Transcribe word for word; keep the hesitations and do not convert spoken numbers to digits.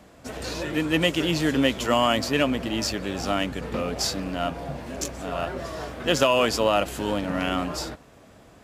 They, they make it easier to make drawings. They don't make it easier to design good boats. And uh, uh, there's always a lot of fooling around.